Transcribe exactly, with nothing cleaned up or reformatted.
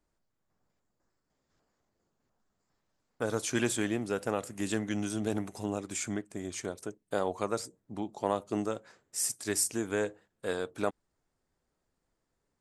Berat şöyle söyleyeyim, zaten artık gecem gündüzüm benim bu konuları düşünmekle geçiyor artık. Yani o kadar bu konu hakkında stresli ve e, plan